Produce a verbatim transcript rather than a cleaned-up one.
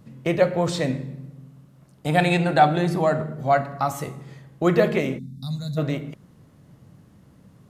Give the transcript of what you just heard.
এটা কোশ্চেন, এখানে কিন্তু ডাব্লিউএইচ ওয়ার্ড হোয়াট আছে, ওইটাকেই আমরা যদি